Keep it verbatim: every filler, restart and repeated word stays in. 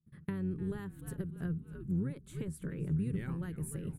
and left a, a rich history, a beautiful yeah. legacy.